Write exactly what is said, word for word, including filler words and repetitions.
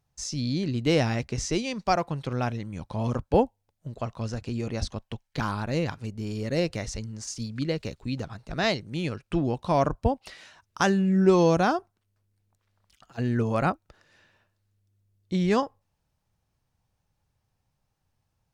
Sì, l'idea è che se io imparo a controllare il mio corpo, un qualcosa che io riesco a toccare, a vedere, che è sensibile, che è qui davanti a me, il mio, il tuo corpo, allora, allora, io